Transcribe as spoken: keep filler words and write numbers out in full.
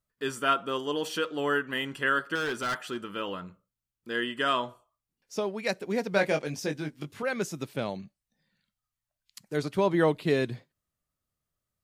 is that the little shitlord main character is actually the villain. There you go. So we got to, we have to back up and say the, the premise of the film. There's a twelve-year-old kid